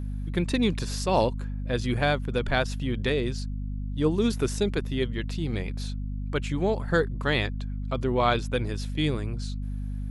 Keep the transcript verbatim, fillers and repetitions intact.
you continue to sulk, as you have for the past few days, you'll lose the sympathy of your teammates, but you won't hurt Grant otherwise than his feelings.